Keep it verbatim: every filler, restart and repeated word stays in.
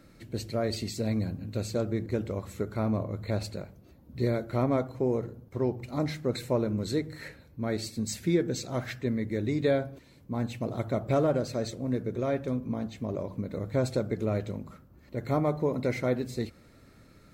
bis dreißig Sängern. Und dasselbe gilt auch für Kammerorchester. Der Kammerchor probt anspruchsvolle Musik, meistens vier- bis achtstimmige Lieder, manchmal a cappella, das heißt ohne Begleitung, manchmal auch mit Orchesterbegleitung. Der Kammerchor unterscheidet sich